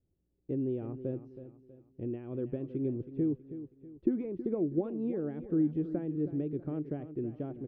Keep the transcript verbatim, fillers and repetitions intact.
in the offense, and now they're benching him with two two games to go, one year after he just signed this mega contract, and Josh